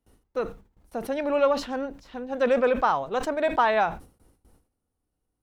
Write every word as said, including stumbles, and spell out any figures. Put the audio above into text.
แต่แต่ฉันยังไม่รู้เลยว่าฉันฉันฉันจะเลื่อนไปหรือเปล่าแล้วฉันไม่ได้ไปอ่ะ